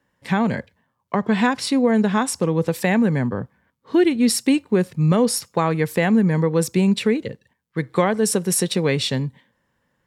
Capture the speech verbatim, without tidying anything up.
encountered. Or perhaps you were in the hospital with a family member. Who did you speak with most while your family member was being treated? Regardless of the situation,